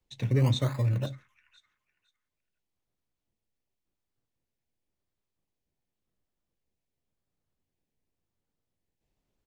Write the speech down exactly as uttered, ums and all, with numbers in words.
تستخدمها صح ولا لا؟